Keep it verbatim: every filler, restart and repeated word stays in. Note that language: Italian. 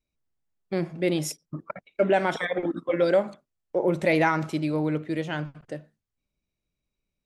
Mh, benissimo. Qualche problema c'hai avuto con loro? O oltre ai tanti, dico quello più recente.